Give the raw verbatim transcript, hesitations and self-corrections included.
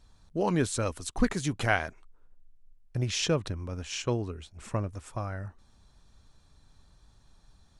Warm yourself as quick as you can." And he shoved him by the shoulders in front of the fire.